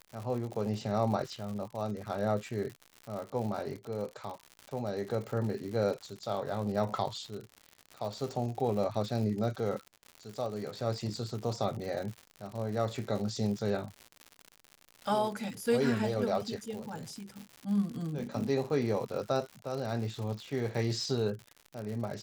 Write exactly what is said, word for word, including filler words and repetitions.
然后如果你想要买枪的话，你还要去呃购买一个考购买一个 permit 一个执照，然后你要考试，考试通过了，好像你那个执照的有效期就是多少年，然后要去更新这样。哦，OK，所以它还有一个监管系统。嗯嗯。对，肯定会有的。但当然你说去黑市那里买